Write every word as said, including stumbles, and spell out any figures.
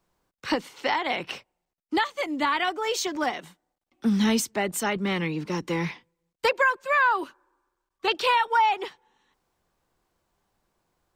Pathetic. Nothing that ugly should live. Nice bedside manner you've got there. They broke through! They can't win!